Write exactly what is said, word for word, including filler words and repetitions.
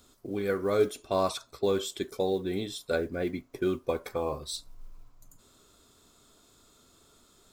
Where roads pass close to colonies, they may be killed by cars.